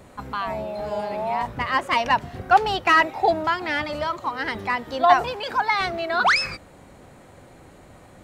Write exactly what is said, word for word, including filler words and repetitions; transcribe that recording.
ไปเอออะไรเงี้ยแต่อาศัยแบบก็มีการคุมบ้างนะในเรื่องของอาหารการกินแต่นี่นี่เขาแรงนี่เนาะ